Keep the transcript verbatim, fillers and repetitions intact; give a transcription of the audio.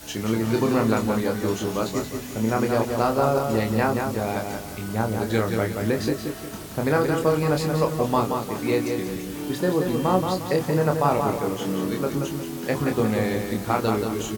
Συνολικά δεν μπορούμε να μιλάμε μόνο για δύο στο μπάσκετ. Θα μιλάμε για ογδάδα, για εννιά, για εννιά, δεν ξέρω αν υπάρχει η λέξη. Θα μιλάμε τέλος πάντων για ένα σύνολο ομάδα. Γιατί έτσι πιστεύω ότι οι Mavs έχουν ένα πάρα πολύ καλό σύνολο δίπλα τους. Έχουν τον Tim Hardaway,